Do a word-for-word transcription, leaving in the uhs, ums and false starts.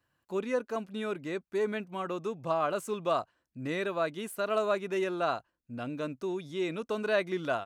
Courier ಕಂಪ್ನಿಯೋರ್ಗೆ payment ಮಾಡೋದು ಭಾಳ ಸುಲ್ಭ, ನೇರವಾಗಿ, ಸರಳವಾಗಿದೆ ಎಲ್ಲ. ನಂಗಂತೂ ಏನೂ ತೊಂದ್ರೆ ಆಗ್ಲಿಲ್ಲ.